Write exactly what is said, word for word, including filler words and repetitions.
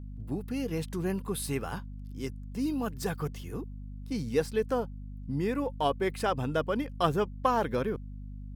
Buffet रेस्टुरेन्टको सेवा यति मज्जाको थियो कि यसले त मेरो अपेक्षाभन्दा पनि अझ पार गऱ्यो।